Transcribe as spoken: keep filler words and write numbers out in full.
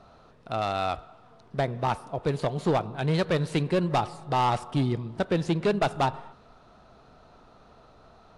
แบ่งบัสออกเป็นสองส่วนอันนี้จะเป็นซิงเกิลบัสบาร์สกีมถ้าเป็นซิงเกิลบัสบาร์